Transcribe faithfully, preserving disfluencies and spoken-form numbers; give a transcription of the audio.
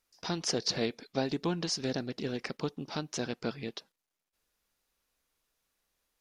Panzertape, weil die Bundeswehr damit ihre kaputten Panzer repariert.